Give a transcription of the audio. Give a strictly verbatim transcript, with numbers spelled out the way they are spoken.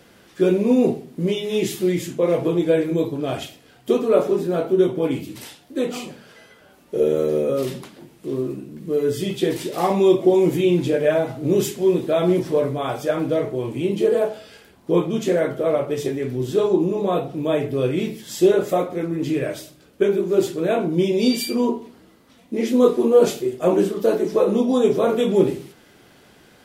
că nu ministrul îi supăra pe mine care nu mă cunoaște. Totul a fost de natură politică. Deci, uh, uh, ziceți, am convingerea, nu spun că am informații, am doar convingerea, conducerea actuală a P S D Buzău nu m-a mai dorit să fac prelungirea asta. Pentru că vă spuneam, ministrul nici nu mă cunoaște. Am rezultate foarte, nu bune, foarte bune.